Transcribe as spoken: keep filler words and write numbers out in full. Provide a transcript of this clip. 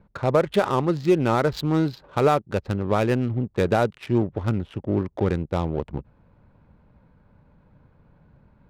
خبر چھےٚ آمٕژ زِ نارس منٛز ہلاک گژھَن والٮ۪ن ہُنٛد تعداد چھُ وُہَن سکوٗل کورٮ۪ن تام ووتمُت۔